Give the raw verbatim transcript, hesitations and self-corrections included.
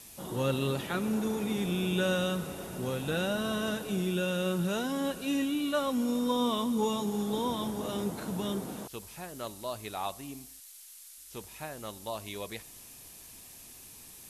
والحمد لله ولا إله إلا الله والله أكبر سبحان الله العظيم سبحان الله وبحمده